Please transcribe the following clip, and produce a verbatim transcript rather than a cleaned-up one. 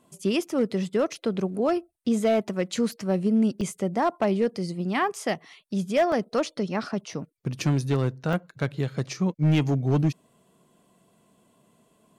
действует и ждет, что другой из-за этого чувства вины и стыда пойдет извиняться и сделает то, что я хочу. Причем сделает так, как я хочу, не в угоду.